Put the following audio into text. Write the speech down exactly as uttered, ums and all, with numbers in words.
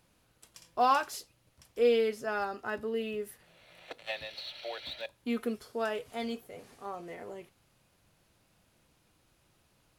Aux is, um, I believe, and in Sportsnet, you can play anything on there. Like,